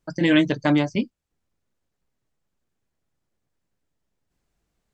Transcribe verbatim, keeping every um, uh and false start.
¿Has tenido un intercambio así?